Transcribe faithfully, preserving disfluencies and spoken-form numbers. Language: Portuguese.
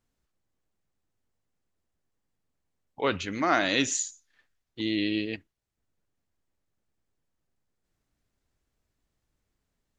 Pô, demais. E